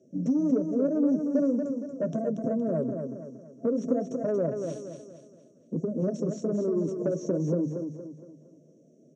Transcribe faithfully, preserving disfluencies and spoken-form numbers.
Be whatever we think about God. What does God tell us? We think we have to some of these questions. And